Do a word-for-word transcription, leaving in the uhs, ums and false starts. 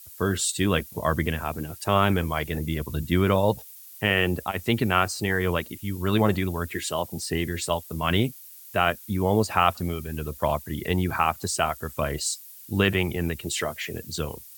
first too. Like, are we going to have enough time? Am I going to be able to do it all? And I think in that scenario, like if you really want to do the work yourself and save yourself the money, that you almost have to move into the property and you have to sacrifice living in the construction zone.